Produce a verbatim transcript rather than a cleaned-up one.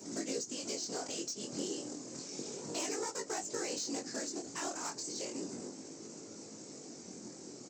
produce the additional A T P. Anaerobic respiration occurs without oxygen.